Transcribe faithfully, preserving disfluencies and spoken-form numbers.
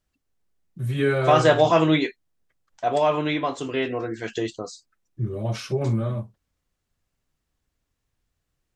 Wir, Quasi, er braucht einfach nur, je- er braucht einfach nur jemanden zum Reden, oder wie verstehe ich das? ja, schon, ne?